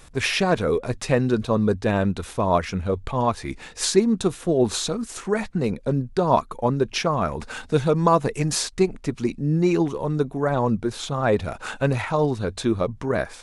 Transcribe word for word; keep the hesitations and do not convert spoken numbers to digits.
The shadow attendant on Madame Defarge and her party seemed to fall so threatening and dark on the child that her mother instinctively kneeled on the ground beside her and held her to her breast.